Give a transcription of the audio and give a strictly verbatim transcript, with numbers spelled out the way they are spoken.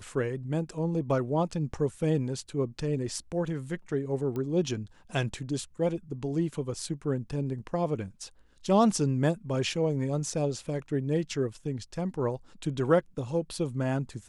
frayed meant only by wanton profaneness to obtain a sportive victory over religion and to discredit the belief of a superintending providence. Johnson meant by showing the unsatisfactory nature of things temporal to direct the hopes of man to